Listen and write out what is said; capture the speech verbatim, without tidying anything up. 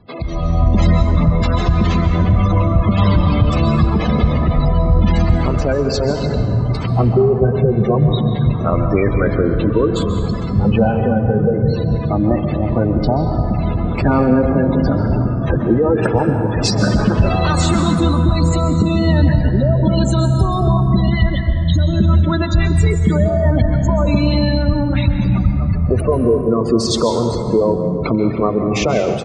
I'm Terry the singer. I'm Dave and I play the drums. I'm Dave and I play the keyboards. I'm Jack and I play the bass. I'm Nick and I play the guitar. Carl and I play the guitar. We are the drum boys. I struggle till the place on ten. No one's on a full pin. Shut it up with a gypsy grin for you. We're from the north east of Scotland. We all come in from Aberdeenshire.